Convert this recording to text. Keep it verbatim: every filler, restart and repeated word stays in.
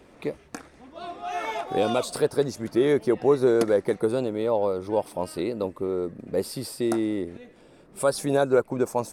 Et un match très très disputé qui oppose euh, ben, quelques-uns des meilleurs joueurs français. Donc euh, ben, si c'est phase finale de la Coupe de France